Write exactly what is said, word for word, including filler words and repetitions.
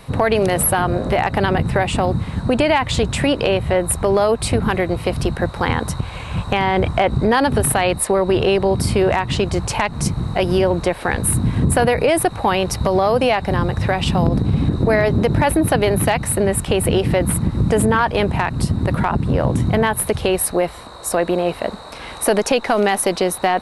Reporting this, um, the economic threshold, we did actually treat aphids below two hundred fifty per plant. And at none of the sites were we able to actually detect a yield difference. So there is a point below the economic threshold where the presence of insects, in this case aphids, does not impact the crop yield. And that's the case with soybean aphid. So the take-home message is that